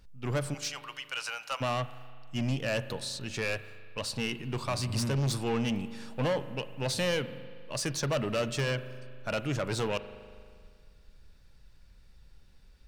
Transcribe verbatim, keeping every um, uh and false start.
Druhé funkční období prezidenta má jiný étos, že vlastně dochází k jistému zvolnění. Ono vlastně asi třeba dodat, že Raduš avizoval,